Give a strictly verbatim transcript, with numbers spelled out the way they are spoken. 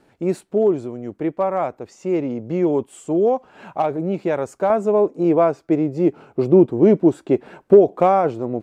использованию препаратов серии Биоцо. О них я рассказывал, и вас впереди ждут выпуски по каждому